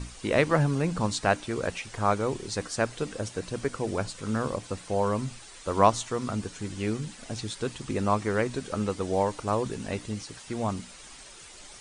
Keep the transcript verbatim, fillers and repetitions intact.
The Abraham Lincoln statue at Chicago is accepted as the typical Westerner of the Forum, the Rostrum, and the Tribune, as he stood to be inaugurated under the war cloud in eighteen sixty-one.